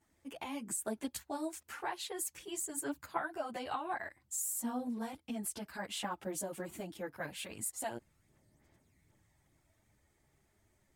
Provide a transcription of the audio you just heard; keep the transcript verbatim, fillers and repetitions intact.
eggs like the twelve precious pieces of cargo they are. So let Instacart shoppers overthink your groceries. So